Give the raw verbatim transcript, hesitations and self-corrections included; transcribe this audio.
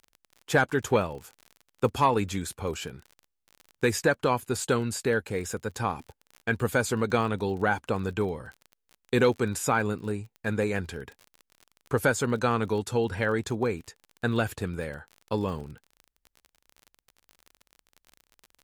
Chapter twelve. The Polyjuice Potion. They stepped off the stone staircase at the top, and Professor McGonagall rapped on the door. It opened silently, and they entered. Professor McGonagall told Harry to wait, and left him there, alone.